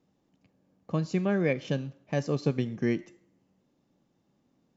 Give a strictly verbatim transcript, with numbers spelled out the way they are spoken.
consumer reaction has also been great